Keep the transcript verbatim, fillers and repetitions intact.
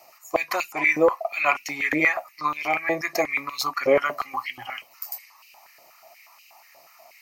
fue transferido a la artillería, donde realmente terminó su carrera como general.